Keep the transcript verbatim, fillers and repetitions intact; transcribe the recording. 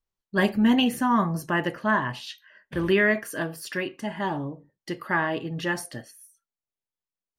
Like many songs by The Clash, the lyrics of "Straight to Hell" decry injustice.